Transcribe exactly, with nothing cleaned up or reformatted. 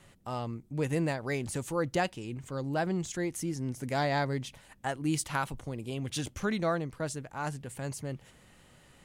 um, within that range. So for a decade, for eleven straight seasons, the guy averaged at least half a point a game, which is pretty darn impressive as a defenseman.